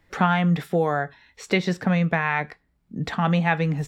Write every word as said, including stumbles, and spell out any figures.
primed for Stitches coming back, Tommy having his